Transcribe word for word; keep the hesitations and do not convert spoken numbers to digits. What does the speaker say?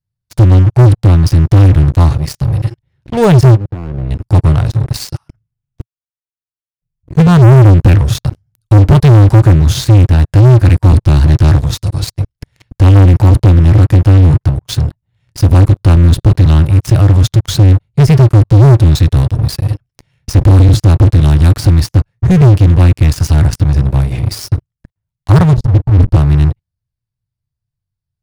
saman kohtaamisen taidon vahvistaminen, luen seuraaminen kokonaisuudessaan. Hyvän hoidon perusta on potilaan kokemus siitä, että lääkäri kohtaa hänet arvostavasti. Tällainen kohtaaminen rakentaa luottamuksen. Se vaikuttaa myös potilaan itsearvostukseen ja sitä kautta hoitoon sitoutumiseen. Se pohjustaa potilaan jaksamista hyvinkin vaikeissa sairastamisen vaiheissa. Arvostava kohtaaminen